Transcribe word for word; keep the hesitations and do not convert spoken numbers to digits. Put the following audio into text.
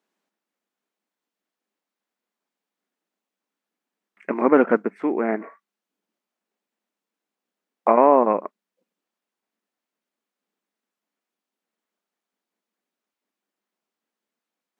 الموهبة اللي كانت بتسوقه يعني. اه.